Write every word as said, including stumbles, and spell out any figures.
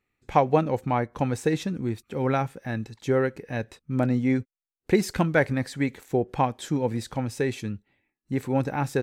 part one of my conversation with Olaf and Jurek at MoneyU. Please come back next week for part two of this conversation. If you want to ask